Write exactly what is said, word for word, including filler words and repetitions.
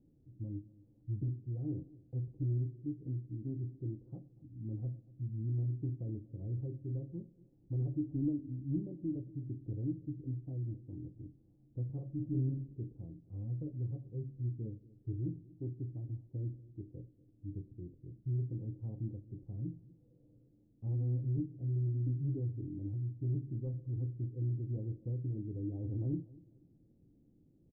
man bislang optimistisch entgegengestimmt hat. Man hat jemanden seine Freiheit gelassen. Man hat jetzt niemanden, niemanden dazu gedrängt, sich entscheiden zu müssen. Das habt ihr nicht getan. Aber ihr habt euch diese Frist sozusagen selbst gesetzt, die gedreht wird. Viele von euch haben das getan, aber nicht an den Gegenüber hin. Man hat jetzt hier nicht gesagt, du hast bis Ende des Jahres Zeit, entweder ja oder nein.